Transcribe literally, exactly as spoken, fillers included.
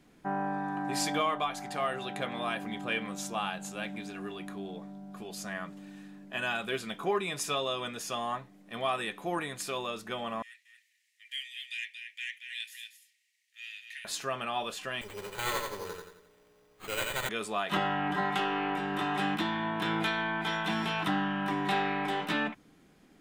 These cigar box guitars really come to life when you play them with slides, so that gives it a really cool, cool sound. And uh, there's an accordion solo in the song, and while the accordion solo is going on, strumming all the strings, it goes like.